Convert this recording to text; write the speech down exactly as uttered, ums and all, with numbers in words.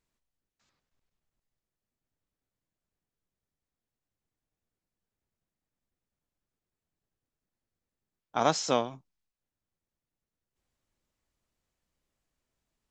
알았어.